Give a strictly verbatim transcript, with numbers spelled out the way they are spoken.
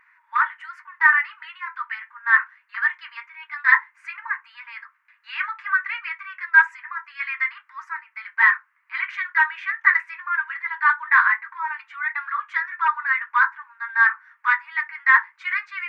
వాళ్ళు చూసుకుంటారని మీడియాతో పేర్కొన్నారు. ఎవరికి వ్యతిరేకంగా సినిమా తీయలేదు. ఏ ముఖ్యమంత్రి వ్యతిరేకంగా సినిమా తీయలేదని పోసాని తెలిపారు. ఎలక్షన్ కమిషన్ తన సినిమాను విడుదల కాకుండా అడ్డుకోవాలని చూడటంలో చంద్రబాబు నాయుడు పాత్ర ఉందన్నారు. పదేళ్ల క్రింద చిరంజీవి